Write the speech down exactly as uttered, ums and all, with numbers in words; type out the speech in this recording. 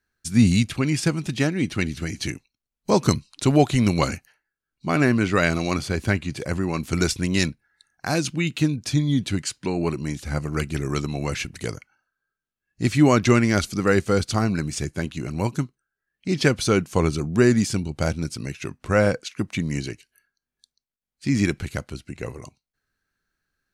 It's the twenty-seventh of January twenty twenty-two. Welcome to Walking the Way. My name is Ray and I want to say thank you to everyone for listening in as we continue to explore what it means to have a regular rhythm of worship together. If you are joining us for the very first time, let me say thank you and welcome. Each episode follows a really simple pattern. It's a mixture of prayer, scripture, and music. It's easy to pick up as we go along.